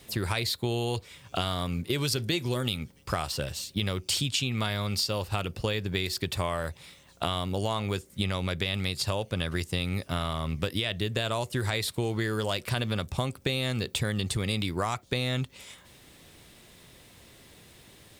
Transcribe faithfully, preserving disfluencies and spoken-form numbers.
through high school. Um, it was a big learning process, you know, teaching my own self how to play the bass guitar, um, along with, you know, my bandmates' help and everything. Um, but yeah, did that all through high school. We were like kind of in a punk band that turned into an indie rock band.